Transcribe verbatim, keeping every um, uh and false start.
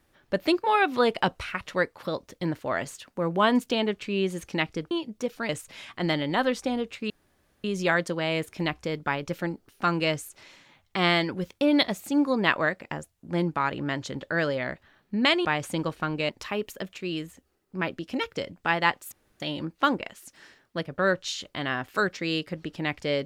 But think more of like a patchwork quilt in the forest, where one stand of trees is connected different, and then another stand of trees yards away is connected by a different fungus. And within a single network, as Lynn Boddy mentioned earlier, many by a single fungus types of trees might be connected by that same fungus. Like a birch and a fir tree could be connected